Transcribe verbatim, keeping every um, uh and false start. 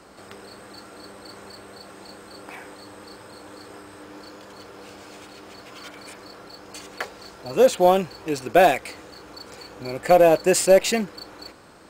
Now this one is the back. I'm going to cut out this section